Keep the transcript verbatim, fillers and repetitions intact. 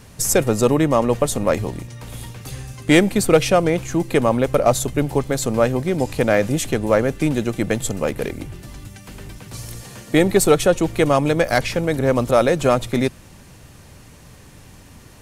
सिर्फ जरूरी मामलों पर सुनवाई होगी। पीएम की सुरक्षा में चूक के मामले पर आज सुप्रीम कोर्ट में सुनवाई होगी। मुख्य न्यायाधीश की अगुवाई में तीन जजों की बेंच सुनवाई करेगी। पीएम की सुरक्षा चूक के मामले में एक्शन में गृह मंत्रालय जांच के लिए